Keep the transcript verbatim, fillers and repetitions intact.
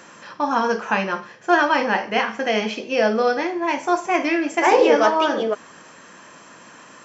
oh I want to cry now so never mind is like then after that then she eat alone then like so sad during recess she eat alone